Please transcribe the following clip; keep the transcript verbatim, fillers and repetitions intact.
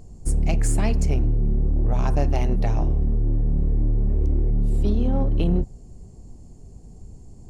Exciting rather than dull. Feel in